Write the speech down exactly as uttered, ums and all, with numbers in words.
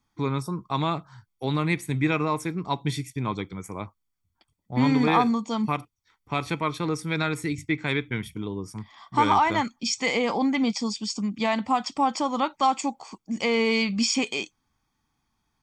kullanıyorsun ama onların hepsini bir arada alsaydın altmış X P'nin olacaktı mesela. Ondan Hmm, dolayı anladım. par parça parça alırsın ve neredeyse X P kaybetmemiş bile olasın Ha ha, böylelikle. aynen işte e, onu demeye çalışmıştım. Yani parça parça alarak daha çok e, bir şey